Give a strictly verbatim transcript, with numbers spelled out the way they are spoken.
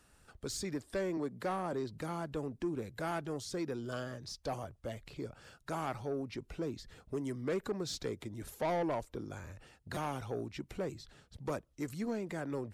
But see, the thing with God is God don't do that. God don't say the line start back here. God holds your place. When you make a mistake and you fall off the line, God holds your place. But if you ain't got no